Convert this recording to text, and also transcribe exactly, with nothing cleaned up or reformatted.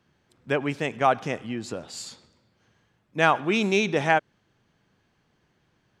that we think God can't use us. Now, we need to have